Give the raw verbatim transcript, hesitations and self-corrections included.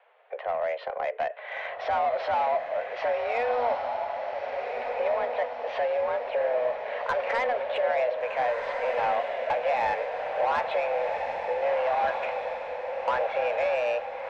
until recently. But so so so you you went to, so you went through. I'm kind of curious because you know again watching New York on T V.